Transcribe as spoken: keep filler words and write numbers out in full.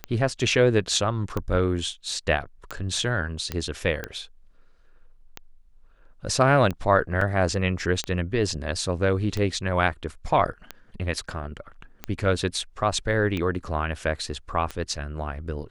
He has to show that some proposed step concerns his affairs. A silent partner has an interest in a business, although he takes no active part in its conduct, because its prosperity or decline affects his profits and liabilities.